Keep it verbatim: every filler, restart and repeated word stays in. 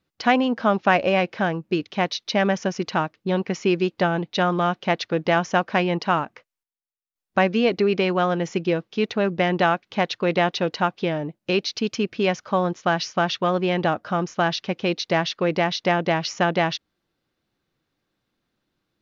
Tining Kong Phi Ai Kung Beat Catch Cham Sosi Talk Yun Kasi Vik Don John La Catch Go Dao Sao Kayan Talk. By Viet Dui De Wellanasigyo Qtuo Bandok Catch Gui Dao Cho Talk Yun, https colon slash slash wellavian.com slash kekh dash gui dash dao dash sao dash